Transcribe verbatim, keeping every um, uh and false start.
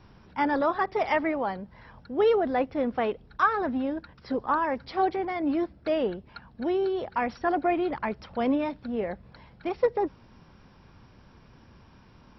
And aloha to everyone. We would like to invite all of you to our Children and Youth Day. We are celebrating our twentieth year. This is a